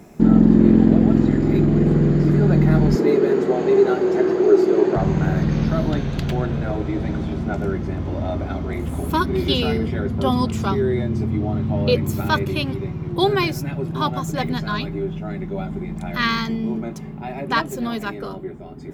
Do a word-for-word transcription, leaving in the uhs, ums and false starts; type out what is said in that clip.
What is your take? Do you feel that Cavill's statements, while maybe not intended, were still problematic and troubling, or no? Do you think it's just another example of outrage culture? Fuck you, Donald Trump. If you want to call it it's fucking almost half past eleven at night, like he was trying to go after the entire and movement. I, that's the noise I've got.